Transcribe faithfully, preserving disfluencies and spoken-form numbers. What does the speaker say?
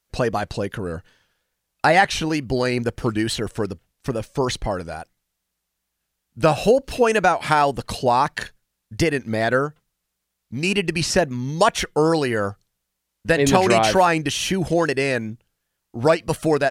play-by-play career. I actually blame the producer for the for the first part of that. The whole point about how the clock didn't matter needed to be said much earlier than in Tony trying to shoehorn it in right before that